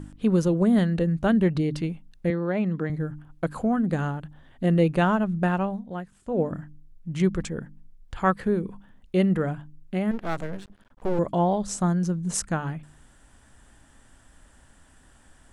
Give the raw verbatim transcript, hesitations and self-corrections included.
He was a wind and thunder deity, a rain-bringer, a corn god, and a god of battle like Thor, Jupiter, Tarku, Indra, and others, who were all sons of the sky.